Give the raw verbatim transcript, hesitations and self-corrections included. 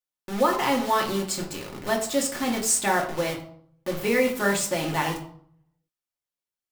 what I want you to do, let's just kind of start with the very first thing that is